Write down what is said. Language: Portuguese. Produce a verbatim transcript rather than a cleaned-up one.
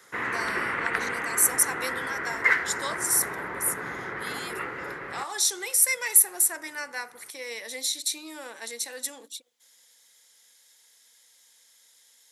da hora de natação sabendo nadar de todas as formas. E hoje eu nem sei mais se elas sabem nadar, porque a gente tinha, a gente era de um,